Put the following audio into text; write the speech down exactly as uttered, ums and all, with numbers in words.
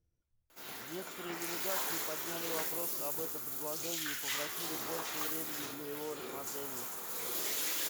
Некоторые делегации подняли вопрос об этом предложении и попросили больше времени для его рассмотрения.